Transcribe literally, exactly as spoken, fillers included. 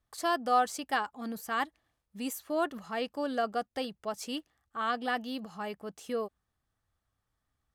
प्रत्यक्षदर्शीका अनुसार विस्फोट भएको लगत्तैपछि आगलागी भएको थियो।